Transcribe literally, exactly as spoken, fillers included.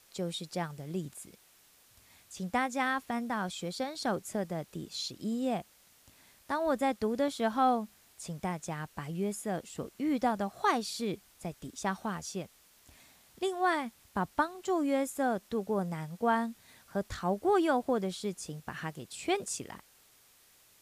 就是这样的例子。请大家翻到学生手册的第十一页。当我在读的时候，请大家把约瑟所遇到的坏事在底下划线。另外，把帮助约瑟度过难关和逃过诱惑的事情，把它给圈起来。